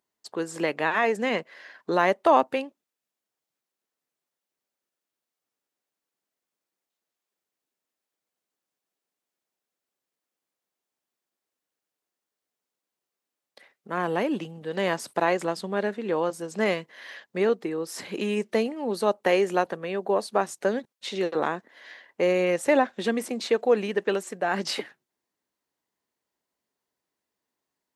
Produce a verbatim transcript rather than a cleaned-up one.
as coisas legais, né? Lá é top, hein? Ah, lá é lindo, né? As praias lá são maravilhosas, né? Meu Deus. E tem os hotéis lá também, eu gosto bastante de lá. É, sei lá, já me senti acolhida pela cidade.